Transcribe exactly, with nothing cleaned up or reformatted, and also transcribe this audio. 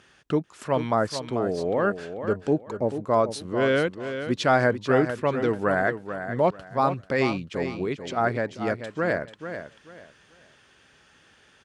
took from my store the book of God's word, which I had brought from the rack, not one page of which I had yet read.